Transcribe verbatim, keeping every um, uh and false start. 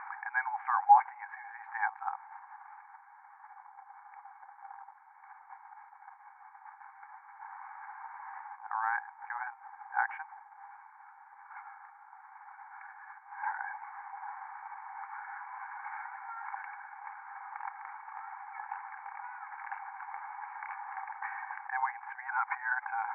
and then we'll start walking as soon as he stands up. Alright, go ahead. Action. Alright. And we can speed up here to